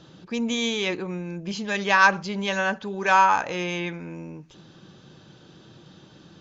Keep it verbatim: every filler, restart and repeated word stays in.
Quindi ehm, vicino agli argini, alla natura. E, mm,